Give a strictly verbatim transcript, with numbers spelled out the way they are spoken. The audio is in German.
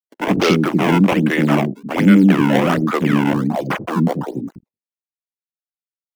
Knallcontainer, einen Rohrcontainer.